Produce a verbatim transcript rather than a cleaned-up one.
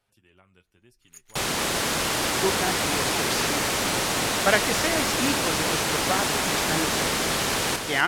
dei Lander tedeschi nei quali... Para que sea el hijo de nuestro Padre que está en los cielos, que